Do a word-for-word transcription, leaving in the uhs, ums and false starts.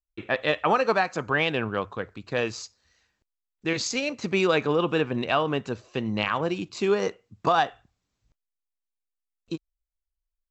I, I want to go back to Brandon real quick because there seemed to be like a little bit of an element of finality to it, but